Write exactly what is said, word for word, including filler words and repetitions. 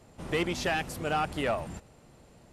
Baby Shaq Smadakio.